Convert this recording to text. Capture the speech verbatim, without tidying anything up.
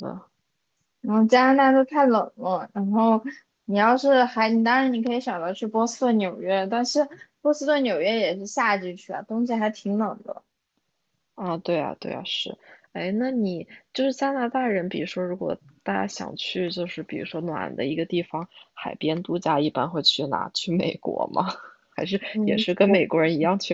的。然后加拿大都太冷了，然后你要是还，你当然你可以选择去波士顿、纽约，但是波士顿、纽约也是夏季去啊，冬季还挺冷的。啊，对啊，对啊，是。哎，那你就是加拿大人，比如说，如果大家想去，就是比如说暖的一个地方，海边度假，一般会去哪？去美国吗？还是也嗯，是跟美国人一样去